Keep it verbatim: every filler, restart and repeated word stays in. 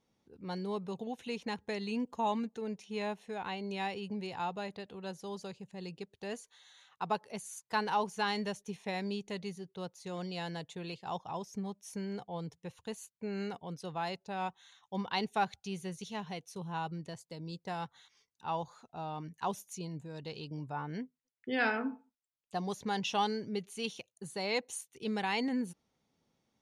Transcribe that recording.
man nur beruflich nach Berlin kommt und hier für ein Jahr irgendwie arbeitet oder so. Solche Fälle gibt es. Aber es kann auch sein, dass die Vermieter die Situation ja natürlich auch ausnutzen und befristen und so weiter, um einfach diese Sicherheit zu haben, dass der Mieter auch ähm, ausziehen würde irgendwann. Ja. Da muss man schon mit sich selbst im Reinen sein.